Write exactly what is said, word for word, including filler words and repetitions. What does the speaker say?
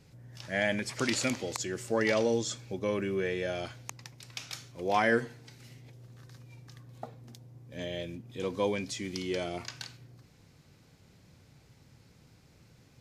And it's pretty simple. So your four yellows will go to a, uh, a wire, and it'll go into the uh,